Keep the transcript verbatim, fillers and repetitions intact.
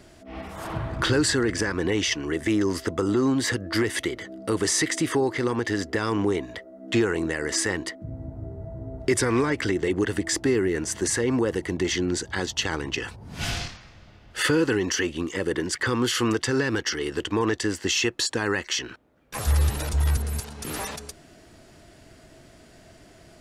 Closer examination reveals the balloons had drifted over sixty-four kilometers downwind during their ascent. It's unlikely they would have experienced the same weather conditions as Challenger. Further intriguing evidence comes from the telemetry that monitors the ship's direction.